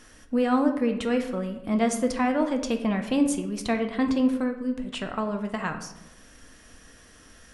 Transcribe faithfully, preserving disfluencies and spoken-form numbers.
We all agreed joyfully, and as the title had taken our fancy, we started hunting for a blue pitcher all over the house.